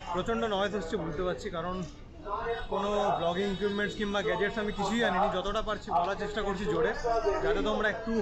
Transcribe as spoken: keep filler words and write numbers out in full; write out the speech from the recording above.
প্রচণ্ড নয়েজ হচ্ছে বুঝতে পারছি, কারণ কোনো ব্লগিং ইকুইপমেন্টস কিংবা গ্যাজেটস আমি কিছুই আনিনি। যতটা পারছি বলার চেষ্টা করছি জোরে, যাতে তোমরা একটু